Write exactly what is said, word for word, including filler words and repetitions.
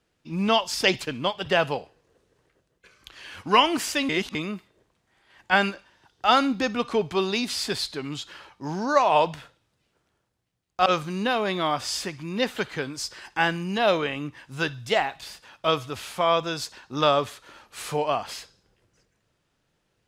not Satan, not the devil. Wrong thinking and unbiblical belief systems rob of knowing our significance and knowing the depth of the Father's love for us.